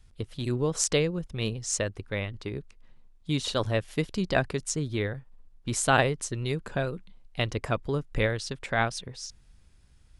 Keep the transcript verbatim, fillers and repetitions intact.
"If you will stay with me," said the Grand Duke, "you shall have fifty ducats a year, besides a new coat and a couple of pairs of trousers."